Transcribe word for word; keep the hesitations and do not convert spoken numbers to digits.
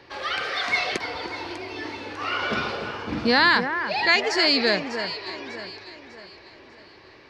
Ja, kijk eens even.